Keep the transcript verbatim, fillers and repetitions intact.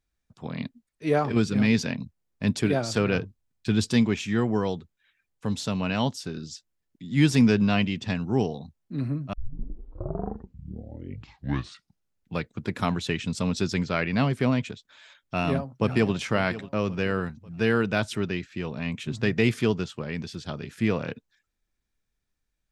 point. Yeah. It was yeah. amazing. And to, yeah. so to, to distinguish your world from someone else's using the ninety ten rule, mm-hmm. uh, with like with the conversation, someone says anxiety. Now I feel anxious. Um, yeah. But yeah. be able to track, oh, they're, they're, that's where they feel anxious. Mm-hmm. They, they feel this way. And this is how they feel it.